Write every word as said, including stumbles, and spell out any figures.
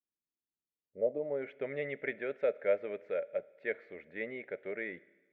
Но думаю, что мне не придется отказываться от тех суждений, которые